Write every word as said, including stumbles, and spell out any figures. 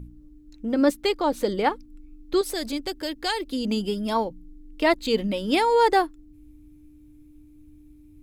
नमस्ते कौसल्या, तुस अजें तक्कर घर की नेईं गेइयां ओ? क्या चिर नेईं ऐ होआ दा ?